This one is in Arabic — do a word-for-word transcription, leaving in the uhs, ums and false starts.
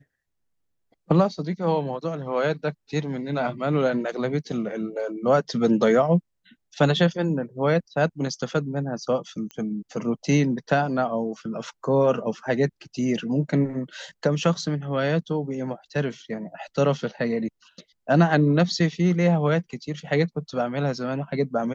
والله يا صديقي، هو موضوع الهوايات ده كتير مننا أهمله لأن أغلبية ال ال الوقت بنضيعه. فأنا شايف إن الهوايات ساعات بنستفاد منها، سواء في ال في, ال في الروتين بتاعنا أو في الأفكار أو في حاجات كتير. ممكن كم شخص من هواياته بقي محترف، يعني احترف الحاجة دي. أنا عن نفسي في ليا هوايات كتير، في حاجات كنت بعملها زمان وحاجات بعملها